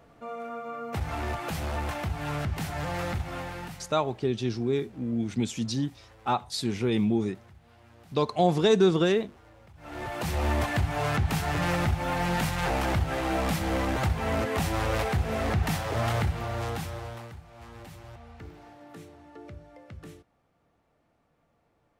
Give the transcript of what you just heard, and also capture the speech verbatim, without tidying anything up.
Star auquel j'ai joué où je me suis dit « Ah, ce jeu est mauvais ». Donc, en vrai de vrai...